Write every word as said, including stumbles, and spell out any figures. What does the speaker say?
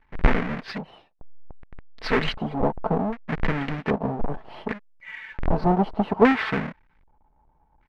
Soll ich dich locken mit dem Liederohrchen? Oder soll ich dich rüschen